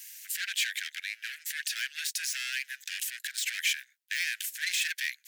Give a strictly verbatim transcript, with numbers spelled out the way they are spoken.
Furniture company known for timeless design and thoughtful construction, and free shipping.